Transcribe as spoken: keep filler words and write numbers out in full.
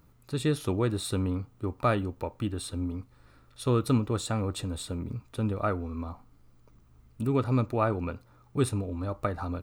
这些所谓的神明，有拜有保庇的神明，收了这么多香油钱的神明，真的有爱我们吗？如果他们不爱我们，为什么我们要拜他们？